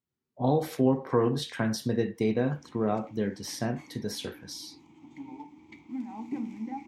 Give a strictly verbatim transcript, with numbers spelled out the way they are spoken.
All four probes transmitted data throughout their descent to the surface.